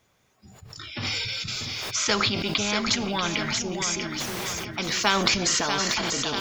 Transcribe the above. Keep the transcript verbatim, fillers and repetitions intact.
So he began to wander through the city and found himself at the